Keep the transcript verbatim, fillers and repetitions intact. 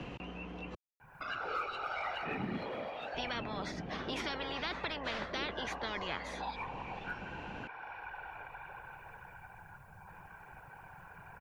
Viva voz y su habilidad para inventar historias.